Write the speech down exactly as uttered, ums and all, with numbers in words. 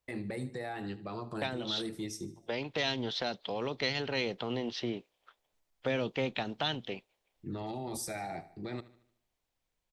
En veinte años, vamos a ponértelo más Canc- difícil. veinte años, o sea, todo lo que es el reggaetón en sí. Pero qué cantante. No, o sea, bueno,